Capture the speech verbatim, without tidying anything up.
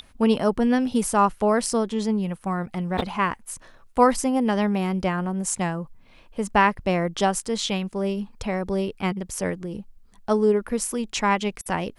When he opened them, he saw four soldiers in uniform and red hats, forcing another man down on the snow, his back bare just as shamefully, terribly, and absurdly. A ludicrously tragic sight